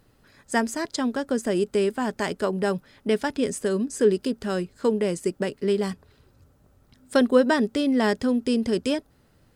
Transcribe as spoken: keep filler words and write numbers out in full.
Giám sát trong các cơ sở y tế và tại cộng đồng để phát hiện sớm, xử lý kịp thời, không để dịch bệnh lây lan. Phần cuối bản tin là thông tin thời tiết.